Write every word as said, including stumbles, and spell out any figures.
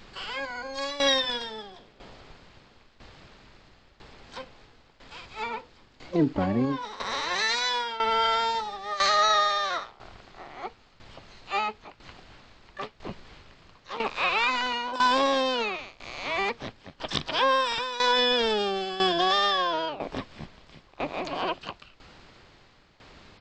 Hey, buddy.